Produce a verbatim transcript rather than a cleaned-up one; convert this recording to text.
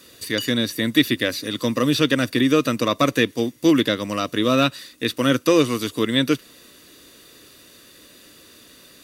Investigaciones científicas. El compromiso que han adquirido tanto la parte pública como la privada es poner todos los descubrimientos